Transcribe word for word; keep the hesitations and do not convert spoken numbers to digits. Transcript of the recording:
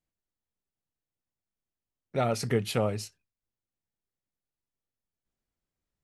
No, that's a good choice.